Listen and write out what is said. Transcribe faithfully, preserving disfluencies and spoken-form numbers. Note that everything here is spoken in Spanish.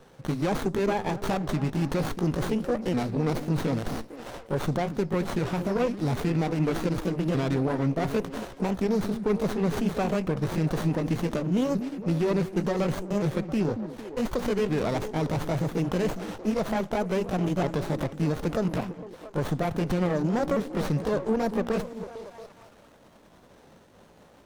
que ya supera a ChatGPT tres punto cinco en algunas funciones. Por su parte, Berkshire Hathaway, la firma de inversiones del millonario Warren Buffett, mantiene en sus cuentas una cifra récord de ciento cincuenta y siete mil millones de dólares en efectivo. Esto se debe a las altas tasas de interés y la falta de candidatos atractivos de compra. Por su parte, General Motors presentó una propuesta